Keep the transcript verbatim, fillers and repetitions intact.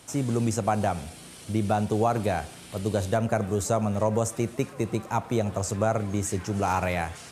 masih belum bisa padam. Dibantu warga, petugas damkar berusaha menerobos titik-titik api yang tersebar di sejumlah area.